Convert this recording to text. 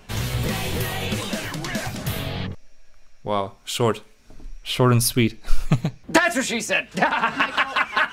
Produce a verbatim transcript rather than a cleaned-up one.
Wow, short. Short and sweet. That's what she said!